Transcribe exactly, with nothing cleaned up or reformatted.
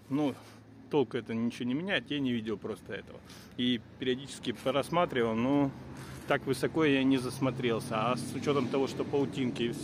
ну, толку это ничего не меняет, я не видел просто этого. И периодически просматривал, но так высоко я не засмотрелся. А с учетом того, что паутинки